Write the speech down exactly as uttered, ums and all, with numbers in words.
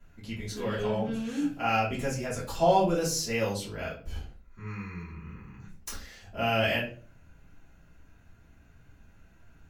keeping score at home mm-hmm. uh, because he has a call with a sales rep. Hmm. Uh, and